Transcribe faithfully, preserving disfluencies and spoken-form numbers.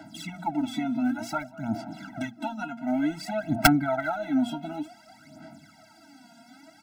cinco por ciento de las actas de toda la provincia están cargadas y nosotros